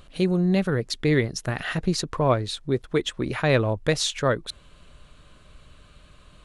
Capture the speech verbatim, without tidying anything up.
he will never experience that happy surprise with which we hail our best strokes.